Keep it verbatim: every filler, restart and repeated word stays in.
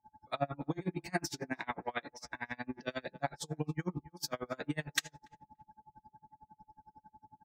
um, we're going to be cancelling that outright, and uh, that's all on you. So, uh, yeah.